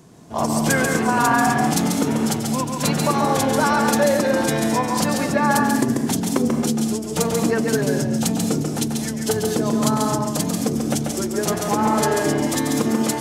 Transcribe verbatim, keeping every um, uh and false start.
Our spirits high, we'll keep on driving until we die. So when we get there, you bet your mom we're gonna party